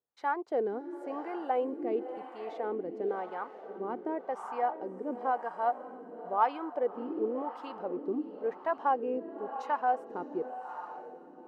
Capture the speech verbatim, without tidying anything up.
काञ्चन single line cat इत्येषां रचनायां वाताटस्य अग्रभागः वायुं प्रति उन्मुखी भवितुं पृष्ठभागे पुच्छः स्थाप्यते।